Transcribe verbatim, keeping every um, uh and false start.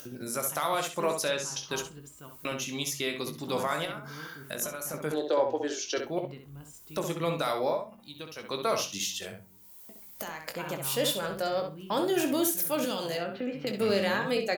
zastałaś proces, czy też ci misję jego zbudowania. Zaraz na pewno to opowiesz w szczegółach, jak to wyglądało i do czego doszliście. Tak, jak ja przyszłam, to on już był stworzony. Oczywiście były ramy i tak